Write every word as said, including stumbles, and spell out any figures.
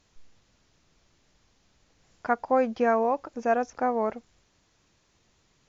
какой диалог за разговор